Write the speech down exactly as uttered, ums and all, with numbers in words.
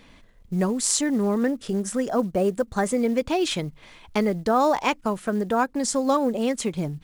No Sir Norman Kingsley obeyed the pleasant invitation, and a dull echo from the darkness alone answered him,